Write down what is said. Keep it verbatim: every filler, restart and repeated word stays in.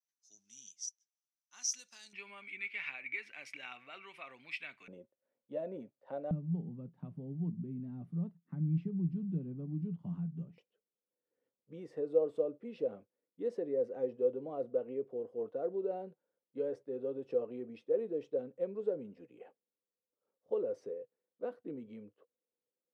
خوب نیست. اصل پنجمم اینه که هرگز اصل اول رو فراموش نکنید. یعنی تنوع و تفاوت بین افراد همیشه وجود داره و وجود خواهد داشت. بیست هزار سال پیشم یه سری از اجداد ما از بقیه پرخورتر بودن یا استعداد چاقی بیشتری داشتن، امروز هم اینجوریه. خلاصه وقتی میگیم